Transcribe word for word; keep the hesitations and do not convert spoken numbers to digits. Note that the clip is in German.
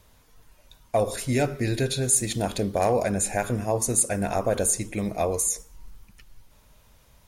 Auch hier bildete sich nach dem Bau eines Herrenhauses eine Arbeitersiedlung aus.